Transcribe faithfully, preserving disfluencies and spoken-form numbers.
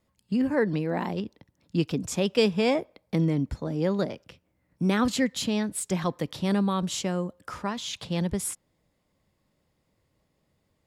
You heard me right. You can take a hit and then play a lick. Now's your chance to help the Canna Mom Show crush cannabis.